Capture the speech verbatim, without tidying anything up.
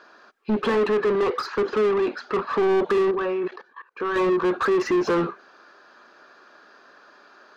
He played with the Knicks for three weeks before being waived during the preseason.